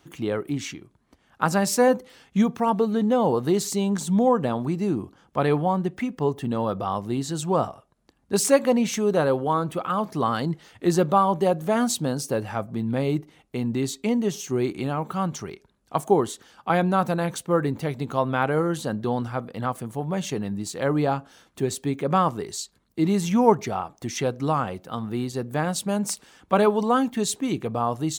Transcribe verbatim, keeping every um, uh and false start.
nuclear issue. As I said, you probably know these things more than we do, but I want the people to know about these as well. The second issue that I want to outline is about the advancements that have been made in this industry in our country. Of course, I am not an expert in technical matters and don't have enough information in this area to speak about this. It is your job to shed light on these advancements, but I would like to speak about this